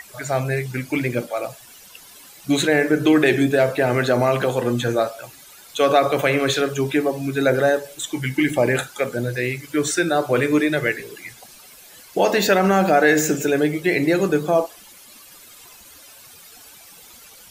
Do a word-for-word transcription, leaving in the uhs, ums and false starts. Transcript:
आपके सामने बिल्कुल नहीं कर पा रहा। दूसरे एंड पे दो डेब्यू थे आपके आमिर जमाल का, खुर्रम शहजाद का। चौथा आपका फ़हीम अशरफ, जो कि अब मुझे लग रहा है उसको बिल्कुल ही फारिग कर देना चाहिए, क्योंकि उससे ना बॉलिंग हो रही है ना बैटिंग हो रही है। बहुत ही शर्मनाक आ रहा है इस सिलसिले में, क्योंकि इंडिया को देखो आप